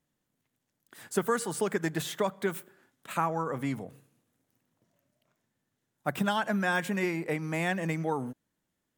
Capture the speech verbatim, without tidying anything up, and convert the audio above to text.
So first, let's look at the destructive power of evil. I cannot imagine a, a man in a more